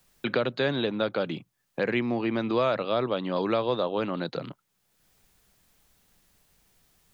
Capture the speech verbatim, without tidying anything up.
Elkarteen lehendakari, herri mugimendua argal baino ahulago dagoen honetan.